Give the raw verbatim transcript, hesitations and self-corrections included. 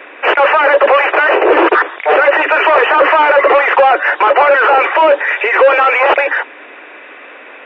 Shot fired at the police tank. Southeastern Florida, shot fired at the police squad. My partner's on foot. He's going down the alley.